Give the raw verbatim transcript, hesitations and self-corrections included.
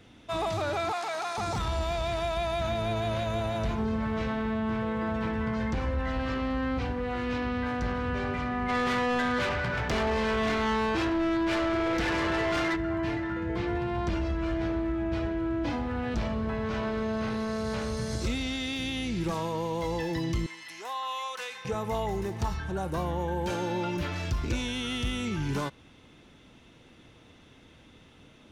جوان پهلوان ایران